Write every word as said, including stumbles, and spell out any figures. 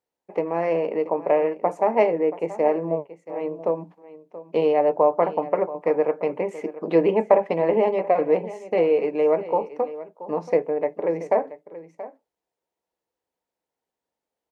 el tema de, de comprar el pasaje, de que sea el momento eh, adecuado para comprarlo, porque de repente, si, yo dije para finales de año y tal vez se eleva el costo, no sé, tendría que revisar.